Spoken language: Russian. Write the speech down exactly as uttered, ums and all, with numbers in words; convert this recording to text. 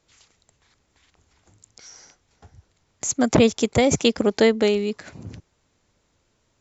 смотреть китайский крутой боевик